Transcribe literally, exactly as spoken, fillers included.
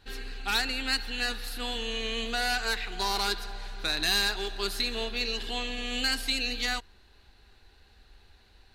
علمت نفس ما أحضرت فلا أقسم بالخنس الجوار